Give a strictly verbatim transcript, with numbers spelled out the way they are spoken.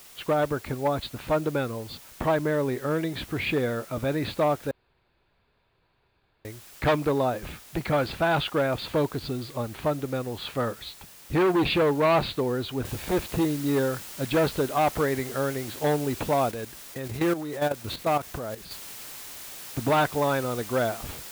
subscriber can watch the fundamentals, primarily earnings per share of any stock that come to life, because FastGraphs focuses on fundamentals first. Here we show Ross Stores with the fifteen year adjusted operating earnings only plotted, and here we add the stock price, the black line on a graph.